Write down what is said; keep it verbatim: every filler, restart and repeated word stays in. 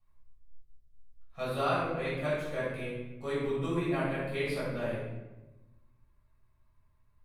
ਹਜ਼ਾਰ ਰੁਪਏ ਖਰਚ ਕਰਕੇ ਕੋਈ ਬੁੱਧੂ ਵੀ ਨਾਟਕ ਖੇਡ ਸਕਦਾ ਏ.